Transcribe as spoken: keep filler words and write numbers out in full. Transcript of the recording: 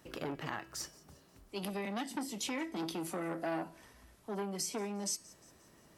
impacts. Thank you very much, Mister Chair. Thank you for uh, holding this hearing this